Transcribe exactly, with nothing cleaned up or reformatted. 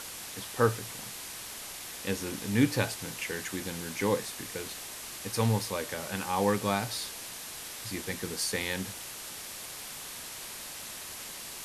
is perfect one. As a New Testament church, we then rejoice because it's almost like a, an hourglass, as you think of the sand